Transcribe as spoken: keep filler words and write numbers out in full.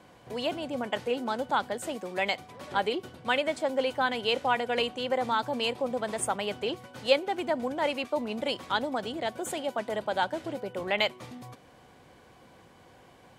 உயர்நீதிமன்றத்தில் மனு தாக்கல் செய்துள்ளனர். அதில் மனித சங்கிலிக்கான ஏற்பாடுகளை தீவிரமாக மேற்கொண்டு வந்த சமயத்தில் எந்தவித முன்னறிவிப்பும் இன்றி அனுமதி ரத்து செய்யப்பட்டிருப்பதாக குறிப்பிட்டுள்ளனர்.